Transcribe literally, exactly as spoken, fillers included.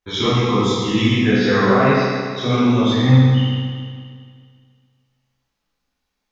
Zoológicos y límites de Rise son algunos ejemplos.